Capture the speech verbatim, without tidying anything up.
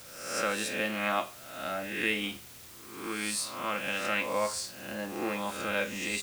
So just bending out uh, the ooze on a Pentatonic box and then pulling off to an open G